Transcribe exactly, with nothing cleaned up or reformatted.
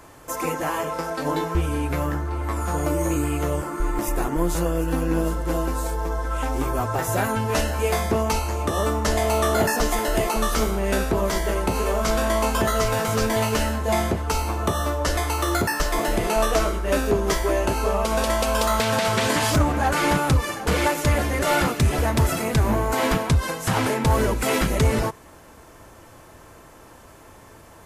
Quedar conmigo, conmigo, estamos solo los dos. Y va pasando el tiempo, como la salsa te consume por dentro. Me dejas sin aliento, con el olor de tu cuerpo. Disfrútalo, voy a hacértelo, no digamos que no, sabemos lo que queremos.